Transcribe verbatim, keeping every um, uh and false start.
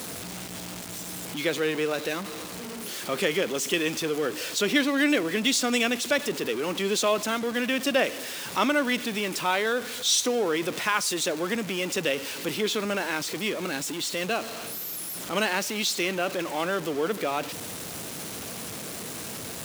You guys ready to be let down? Okay, good. Let's get into the word. So here's what we're going to do. We're going to do something unexpected today. We don't do this all the time, but we're going to do it today. I'm going to read through the entire story, the passage that we're going to be in today. But here's what I'm going to ask of you. I'm going to ask that you stand up. I'm going to ask that you stand up in honor of the word of God.